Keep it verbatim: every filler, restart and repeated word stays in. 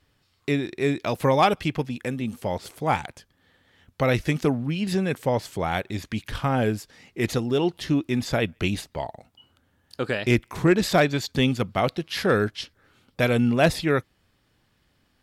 it, it for a lot of people, the ending falls flat. But I think the reason it falls flat is because it's a little too inside baseball. Okay. It criticizes things about the church that unless you're